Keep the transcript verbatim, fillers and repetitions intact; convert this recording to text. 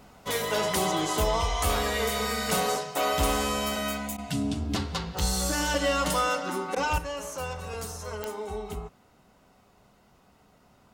Séria madrugada essa canção.